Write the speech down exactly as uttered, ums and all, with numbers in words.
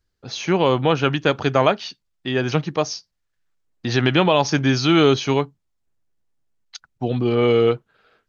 Sur, euh, moi, j'habite à près d'un lac et il y a des gens qui passent. Et j'aimais bien balancer des œufs euh, sur eux pour me